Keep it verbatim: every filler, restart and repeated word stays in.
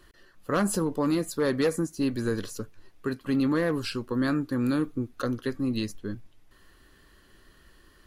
Франция выполняет свои обязанности и обязательства, предпринимая вышеупомянутые мною конкретные действия.